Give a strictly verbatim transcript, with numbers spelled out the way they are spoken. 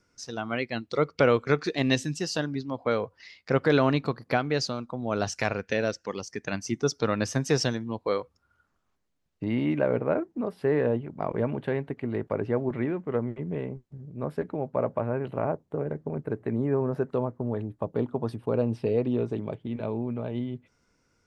Es el American Truck, pero creo que en esencia son el mismo juego. Creo que lo único que cambia son como las carreteras por las que transitas, pero en esencia es el mismo juego. Sí, la verdad, no sé, hay- había mucha gente que le parecía aburrido, pero a mí me, no sé, como para pasar el rato, era como entretenido, uno se toma como el papel como si fuera en serio, se imagina uno ahí.